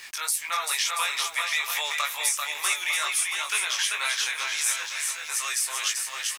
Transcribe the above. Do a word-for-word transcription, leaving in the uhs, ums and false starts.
Transnacional em Espanha, o P P volta a conseguir maioria absoluta nas regionais das eleições